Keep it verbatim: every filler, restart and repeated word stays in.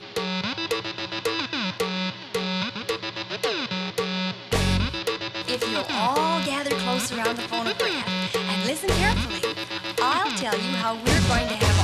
If you'll all gather close around the phonograph and listen carefully, I'll tell you how we're going to have